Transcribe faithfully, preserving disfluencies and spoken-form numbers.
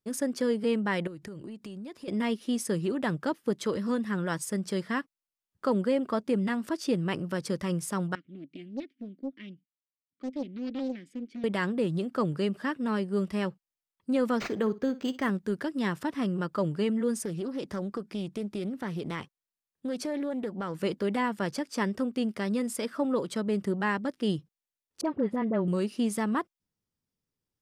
những sân chơi game bài đổi thưởng uy tín nhất hiện nay khi sở hữu đẳng cấp vượt trội hơn hàng loạt sân chơi khác. Cổng game có tiềm năng phát triển mạnh và trở thành sòng bạc nổi tiếng nhất Vương quốc Anh. Có thể nói đây là sân chơi đáng để những cổng game khác noi gương theo. Nhờ vào sự đầu tư kỹ càng từ các nhà phát hành mà cổng game luôn sở hữu hệ thống cực kỳ tiên tiến và hiện đại. Người chơi luôn được bảo vệ tối đa và chắc chắn thông tin cá nhân sẽ không lộ cho bên thứ ba bất kỳ. Trong thời gian đầu mới khi ra mắt,